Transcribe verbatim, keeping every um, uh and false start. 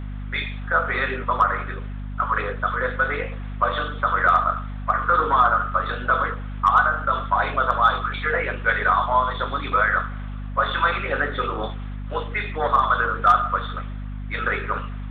மிக்க பேரின்பம் அடைகிறோம். நம்முடைய தமிழ் என்பதே பசுந்தமிழாக பண்டொருமாறன் பசுந்தமிழ் ஆனந்தம் பாய்மதமாய் விழிட எங்களில் ராமானுஜமுனி வேளம். பசுமைன்னு எதை சொல்லுவோம்? முத்தி போகாமல் இருந்தால் பசுமை. இன்றைக்கும்